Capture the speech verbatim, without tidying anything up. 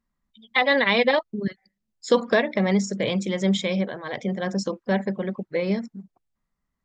فعلا عادة. وسكر كمان، السكر انت لازم شاي هيبقى معلقتين ثلاثة سكر في كل كوباية.